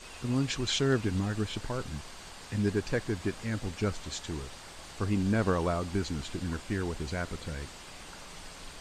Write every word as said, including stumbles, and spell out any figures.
The lunch was served in Margaret's apartment, and the detective did ample justice to it, for he never allowed business to interfere with his appetite.